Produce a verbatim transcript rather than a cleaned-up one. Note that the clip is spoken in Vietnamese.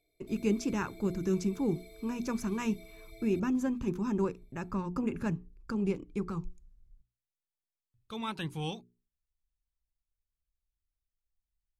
Ý kiến chỉ đạo của Thủ tướng Chính phủ, ngay trong sáng nay, Ủy ban nhân dân thành phố Hà Nội đã có công điện khẩn, công điện yêu cầu. Công an thành phố